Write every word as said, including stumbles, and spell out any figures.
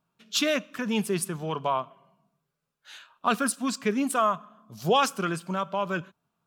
Ce credință este vorba? Altfel spus, credința voastră, le spunea Pavel,